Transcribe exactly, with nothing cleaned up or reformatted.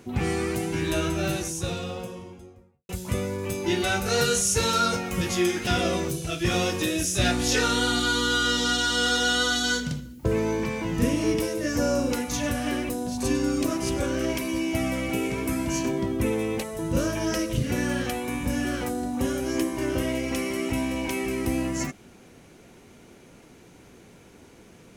You love her so, you love her so, but you know of your deception. Baby, no attract to what's right, but I can't have another night.